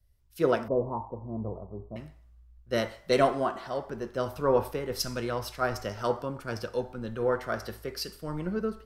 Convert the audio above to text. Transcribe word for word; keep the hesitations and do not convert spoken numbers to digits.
feel like they have to handle everything, that they don't want help, and that they'll throw a fit if somebody else tries to help them, tries to open the door, tries to fix it for them. You know who those